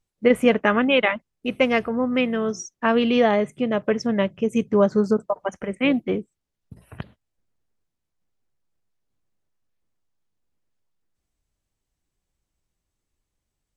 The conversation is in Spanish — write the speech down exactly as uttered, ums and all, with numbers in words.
de cierta manera y tenga como menos habilidades que una persona que sitúa a sus dos papás presentes.